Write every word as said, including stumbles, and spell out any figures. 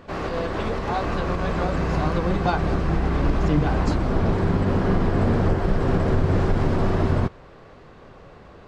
A few out kilometers on the way back. See that.